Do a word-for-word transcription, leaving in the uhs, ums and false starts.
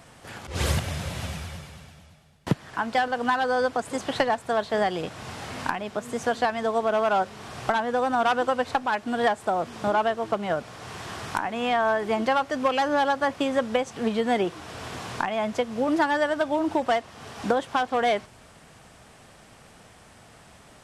आमच्या लग्नाला जवळजवळ पस्तीस पेक्षा जास्त वर्ष झाली आणि पस्तीस वर्ष आम्ही दोघं बरोबर आहोत, पण आम्ही दोघं नवरा बायकोपेक्षा पार्टनर जास्त आहोत, नवरा बायको कमी आहोत. आणि यांच्या बाबतीत बोलायचं झालं तर he is a best visionary. आणि यांचे गुण सांगायचे झाले तर गुण खूप आहेत, दोष फार थोडे आहेत.